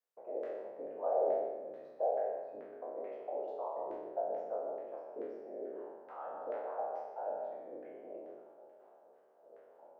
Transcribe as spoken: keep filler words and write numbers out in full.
good way to step into finish a course properly, and the studies just gives you time to relax and to be